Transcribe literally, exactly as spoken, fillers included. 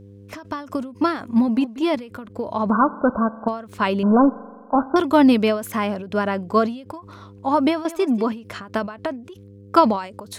लेखापालको रूपमा म वित्तीय रेकर्डको अभाव तथा कर फाइलिङलाई असर गर्ने व्यवसायहरूद्वारा गरिएको अव्यवस्थित बही खाताबाट दिक्क भएको छु।